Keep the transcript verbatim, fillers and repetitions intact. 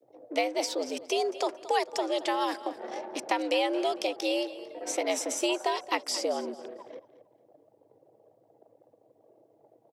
desde sus distintos puestos de trabajo, están viendo que aquí se necesita acción.